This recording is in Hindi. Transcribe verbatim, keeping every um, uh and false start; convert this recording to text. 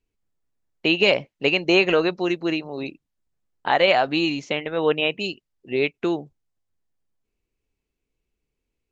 ठीक है, लेकिन देख लोगे पूरी पूरी मूवी। अरे अभी रिसेंट में वो नहीं आई थी, रेड टू।